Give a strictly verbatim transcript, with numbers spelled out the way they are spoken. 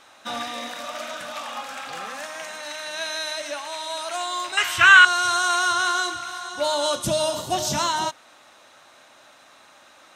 یارم با تو خوشم